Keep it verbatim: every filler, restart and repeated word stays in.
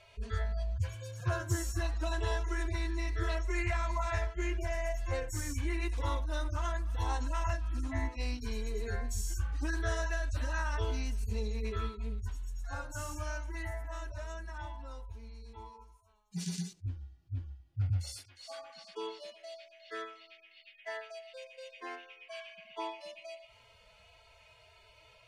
Every second, every minute, every hour, every day, every week of the month and all through the year, another child is near. Have no worries, no don't have no fear.